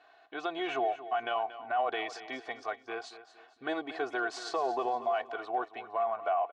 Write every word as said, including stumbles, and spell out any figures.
It was unusual, I know, nowadays to do things like this, mainly because there is so little in life that is worth being violent about.